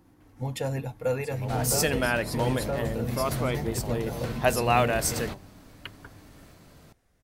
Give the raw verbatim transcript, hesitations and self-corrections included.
Muchas de las praderas uh, cinematic moment, and Frostbite basically has allowed us to